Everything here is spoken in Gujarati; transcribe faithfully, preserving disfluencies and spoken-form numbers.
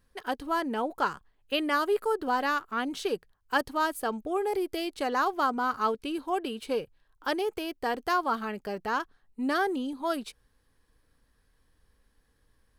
અથવા નૌકા એ નાવિકો દ્વારા આંશિક અથવા સંપૂર્ણ રીતે ચલાવવામાં આવતી હોડી છે અને તે તરતા વહાણ કરતાં નાની હોય છે.